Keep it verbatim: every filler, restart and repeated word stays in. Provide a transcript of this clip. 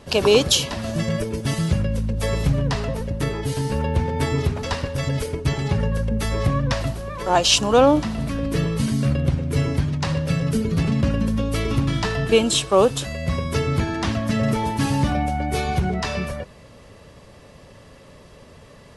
Cabbage. Rice noodle. Bean sprout.